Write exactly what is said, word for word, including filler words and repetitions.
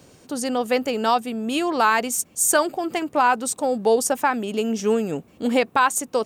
e noventa e nove mil lares são contemplados com o Bolsa Família em junho. Um repasse total